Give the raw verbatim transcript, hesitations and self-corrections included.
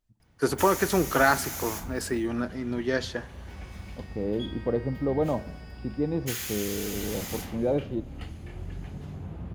Se supone que es un clásico ese Yuna- Inuyasha. Ok, y por ejemplo, bueno, si tienes este, oportunidad de,